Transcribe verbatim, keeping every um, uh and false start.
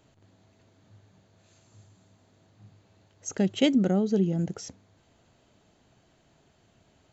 скачать браузер яндекс